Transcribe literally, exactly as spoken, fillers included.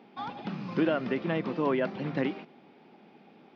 普段できないことをやってみたり